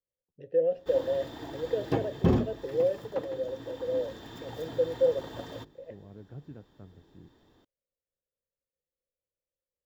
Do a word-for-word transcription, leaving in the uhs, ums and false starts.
似てましたよね。昔から気になって言われてたのであれだけど、まあ、本当にそうだったんだって。あれガチだったんだし。